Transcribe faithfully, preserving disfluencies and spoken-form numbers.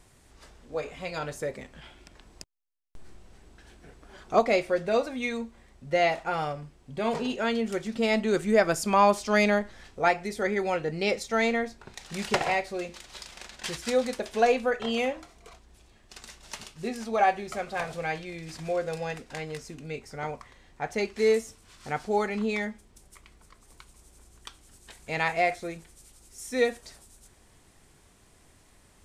Wait, hang on a second. Okay, for those of you that um, don't eat onions, what you can do, if you have a small strainer like this right here, one of the net strainers, you can actually, to still get the flavor in, this is what I do sometimes when I use more than one onion soup mix. And I, I take this and I pour it in here, and I actually sift